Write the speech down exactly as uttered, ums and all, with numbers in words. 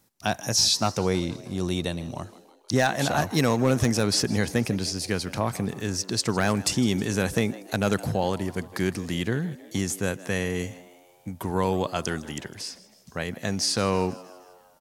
I, that's just not the way you, you lead anymore. Yeah, and so. I, you know, one of the things I was sitting here thinking just as you guys were talking is just around team is that I think another quality of a good leader is that they grow other leaders, right? And so